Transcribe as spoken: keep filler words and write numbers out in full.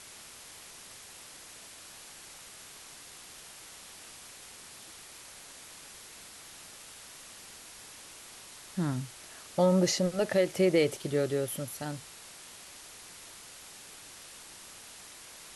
Hmm. Onun dışında kaliteyi de etkiliyor diyorsun sen.